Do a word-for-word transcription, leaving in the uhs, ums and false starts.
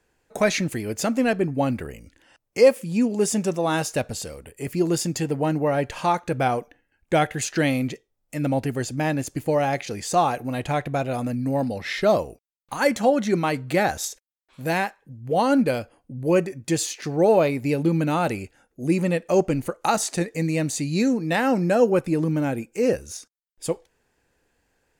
Question for you. It's something I've been wondering. If you listen to the last episode, if you listen to the one where I talked about Doctor Strange in the Multiverse of Madness before I actually saw it, when I talked about it on the normal show, I told you my guess that Wanda would destroy the Illuminati, leaving it open for us to, in the M C U, now know what the Illuminati is. So